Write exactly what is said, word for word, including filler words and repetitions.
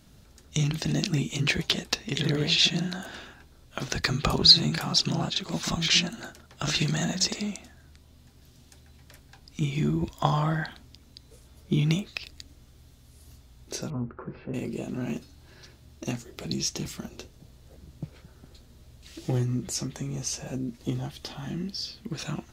infinitely intricate iteration of the composing cosmological function of humanity. You are unique. It's that old cliche again, right? Everybody's different. When something is said enough times without